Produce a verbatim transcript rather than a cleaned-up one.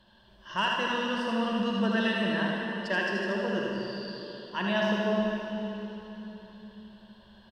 हात येतो समोरून दूध बदलल्याने ना चहाची चव बदलते. आणि असं कोण